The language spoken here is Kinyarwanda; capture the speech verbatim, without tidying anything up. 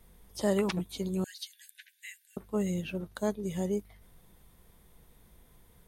aracyari umukinnyi wakina ku rwego rwo hejuru kandi hari